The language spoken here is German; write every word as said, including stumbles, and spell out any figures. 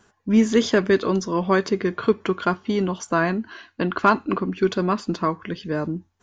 Wie sicher wird unsere heutige Kryptographie noch sein, wenn Quantencomputer massentauglich werden?